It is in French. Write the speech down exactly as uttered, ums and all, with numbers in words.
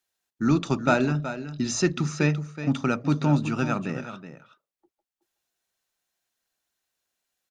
L'autre pâle, il s'étouffait contre la potence du réverbère.